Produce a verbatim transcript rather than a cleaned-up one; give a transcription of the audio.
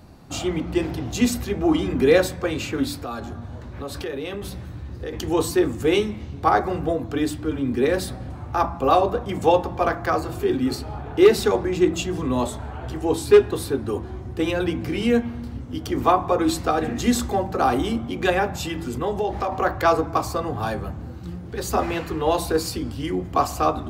O time tendo que distribuir ingresso para encher o estádio. Nós queremos é que você venha, pague um bom preço pelo ingresso, aplauda e volta para casa feliz. Esse é o objetivo nosso, que você, torcedor, tenha alegria e que vá para o estádio descontrair e ganhar títulos, não voltar para casa passando raiva. O pensamento nosso é seguir o passado do